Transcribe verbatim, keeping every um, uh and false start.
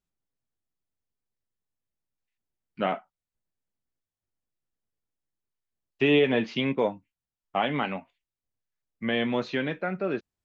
Ah, sí, en el cinco. Ay, mano. Me emocioné tanto